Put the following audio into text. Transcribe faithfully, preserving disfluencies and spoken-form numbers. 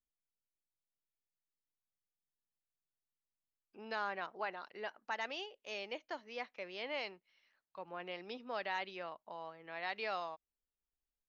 No, no, bueno, lo- para mí en estos días que vienen, como en el mismo horario o en horario